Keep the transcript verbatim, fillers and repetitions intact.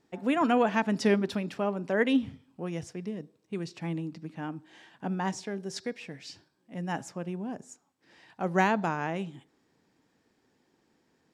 Like, we don't know what happened to him between twelve and thirty. Well, yes, we did. He was training to become a master of the scriptures, and that's what he was. A rabbi